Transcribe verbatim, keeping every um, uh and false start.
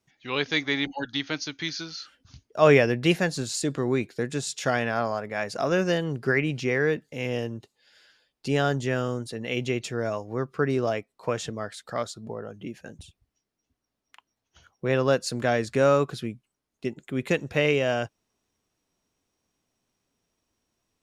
You really think they need more defensive pieces? Oh, yeah, their defense is super weak. They're just trying out a lot of guys. Other than Grady Jarrett and Deion Jones and A J Terrell, we're pretty, like, question marks across the board on defense. We had to let some guys go because we didn't we couldn't pay uh